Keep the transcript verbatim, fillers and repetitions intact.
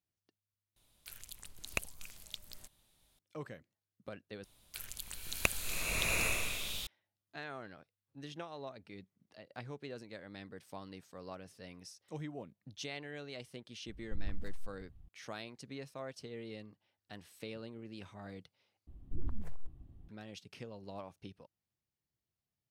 Okay. But it was... I don't know. There's not a lot of good. I, I hope he doesn't get remembered fondly for a lot of things. Oh, he won't. Generally, I think he should be remembered for trying to be authoritarian and failing really hard. He managed to kill a lot of people.